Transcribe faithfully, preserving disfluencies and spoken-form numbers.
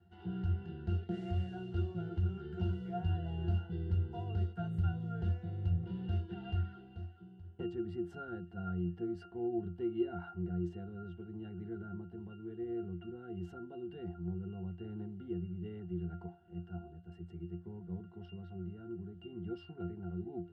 Etxebizitza eta itoizko urtegia gai zehar desberdinak direla ematen badu ere lotura izan badute modelo baten bi adibide direlako. Eta honetaz hitz egiteko gaurko solasaldian gurekin Josu Larrinaga dugu.